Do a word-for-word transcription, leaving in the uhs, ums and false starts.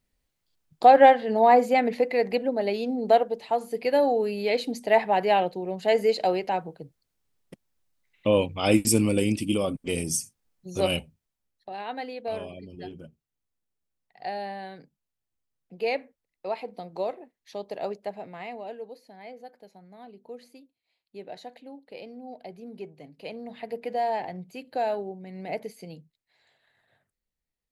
قرر ان هو عايز يعمل فكرة تجيب له ملايين ضربة حظ كده ويعيش مستريح بعديها على طول، ومش عايز يعيش او يتعب وكده. اه، عايز الملايين تجيله على الجاهز. بالظبط. تمام. فعمل ايه بقى اه، الراجل عمل ايه ده؟ بقى؟ آه جاب واحد نجار شاطر قوي، اتفق معاه وقال له بص انا عايزك تصنع لي كرسي يبقى شكله كأنه قديم جدا، كأنه حاجة كده انتيكة ومن مئات السنين.